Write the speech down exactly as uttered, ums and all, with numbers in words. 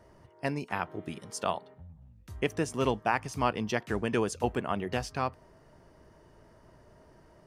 and the app will be installed. If this little Bacchusmod injector window is open on your desktop,